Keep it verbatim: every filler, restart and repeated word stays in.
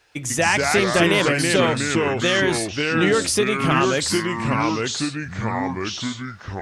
Exact, exact same, same dynamic. dynamic. So, so there's so, New York City Comics. New York City Comics. City Comics. City Comics.